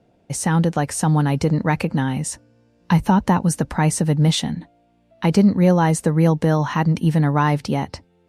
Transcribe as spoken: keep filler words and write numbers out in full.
It sounded like someone I didn't recognize. I thought that was the price of admission. I didn't realize the real bill hadn't even arrived yet.